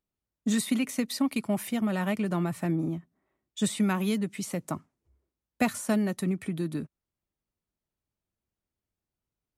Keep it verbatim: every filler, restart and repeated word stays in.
Je suis l'exception qui confirme la règle dans ma famille. Je suis mariée depuis sept ans. Personne n'a tenu plus de deux.